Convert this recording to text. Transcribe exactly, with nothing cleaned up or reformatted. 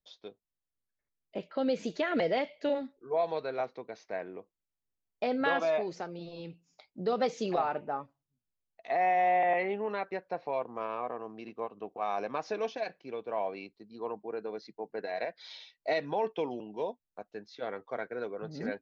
St. E come si chiama, hai detto? L'uomo dell'Alto Castello. E ma Dove scusami, dove si eh, guarda? è in una piattaforma, ora non mi ricordo quale, ma se lo cerchi lo trovi, ti dicono pure dove si può vedere. È molto lungo, attenzione, ancora credo che non sia Mm.